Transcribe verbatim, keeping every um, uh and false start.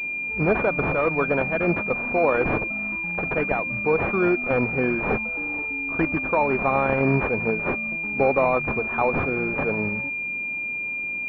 In this episode, we're going to head into the forest to take out Bushroot and his creepy crawly vines and his bulldogs with houses and